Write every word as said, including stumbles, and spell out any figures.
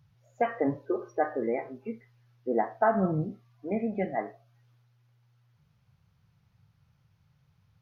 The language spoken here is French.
Certaines sources l'appelèrent duc de la Pannonie méridionale.